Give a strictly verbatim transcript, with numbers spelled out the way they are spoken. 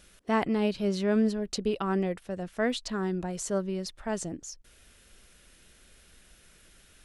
That night his rooms were to be honored for the first time by Sylvia's presence.